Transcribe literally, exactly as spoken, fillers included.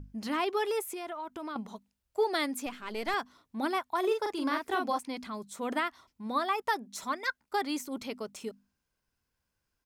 ड्राइभरले सेयर अटोमा भक्कु मान्छे हालेर मलाई अलिकति मात्र बस्ने ठाउँ छोड्दा मलाई त झनक्क रिस उठेको थियो।